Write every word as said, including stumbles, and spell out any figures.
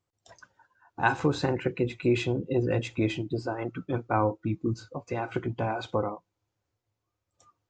Afrocentric education is education designed to empower peoples of the African diaspora.